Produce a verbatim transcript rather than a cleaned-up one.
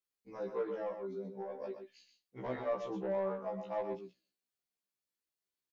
Like right now, for example, like if I go out to a bar, I'm probably